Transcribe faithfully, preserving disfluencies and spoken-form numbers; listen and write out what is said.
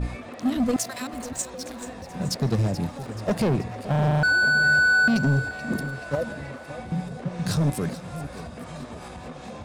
Yeah, thanks for having us. That's good to have you. Okay, uh, comfort.